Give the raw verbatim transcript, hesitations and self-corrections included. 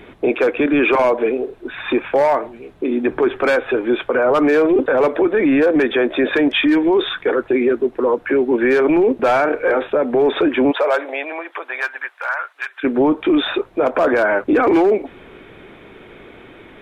em que aquele jovem se forme e depois preste serviço para ela mesma, ela poderia, mediante incentivos que ela teria do próprio governo, dar essa bolsa de um salário mínimo e poderia debitar tributos a pagar. E a longo